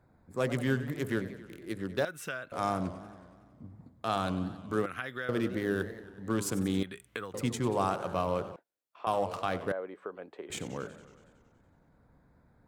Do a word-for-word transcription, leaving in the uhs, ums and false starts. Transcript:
like if you're if you're if you're dead set on on brewing high gravity beer, brew some mead. It'll teach you a lot about how high gravity fermentation works.